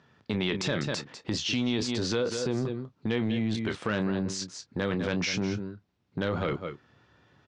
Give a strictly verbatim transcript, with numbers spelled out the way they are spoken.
In the attempt, his genius deserts him, no muse befriends, no invention, no hope.